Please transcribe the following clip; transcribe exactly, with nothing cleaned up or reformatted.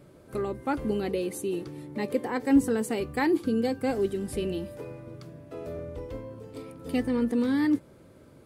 kelopak bunga daisy. Nah, kita akan selesaikan hingga ke ujung sini. Oke teman-teman,